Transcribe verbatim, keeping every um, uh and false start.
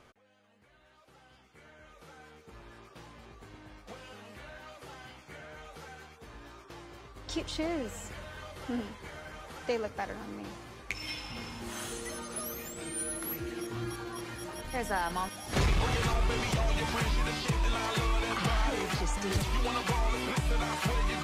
Cute shoes. They look better on me. There's a mom.